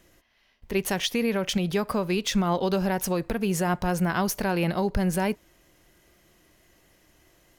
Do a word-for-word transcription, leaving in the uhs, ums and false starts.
tridsaťštyriročný Djokovič mal odohrať svoj prvý zápas na Australian Open zajtra.